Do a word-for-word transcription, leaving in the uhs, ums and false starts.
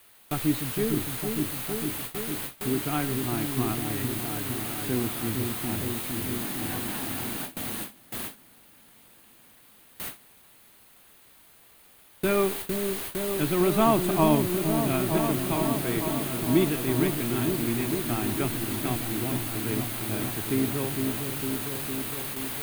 But he's a Jew, to which I reply quietly, so is Jesus Christ. So, as a result of uh, Bishop Coventry immediately recognising in its time just as God wants to the uh, cathedral,